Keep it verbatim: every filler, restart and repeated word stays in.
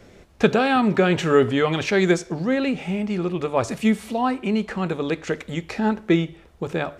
Today I'm going to review, I'm going to show you this really handy little device. If you fly any kind of electric, you can't be without